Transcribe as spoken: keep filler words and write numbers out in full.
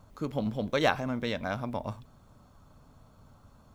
คือผมผมก็อยากให้มันเป็นอย่างนั้นครับหมอ